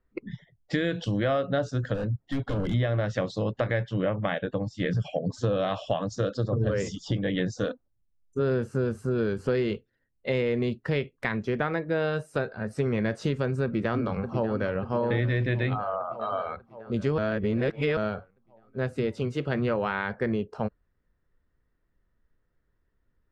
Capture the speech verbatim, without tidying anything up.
就是主要那时可能就跟我一样的，小时候大概主要买的东西也是红色啊、黄色这种很喜对，庆的颜色。是是是，所以，诶，你可以感觉到那个新呃新年的气氛是比较浓厚的，然后对对对对，呃，你就呃你那个呃那些亲戚朋友啊，跟你同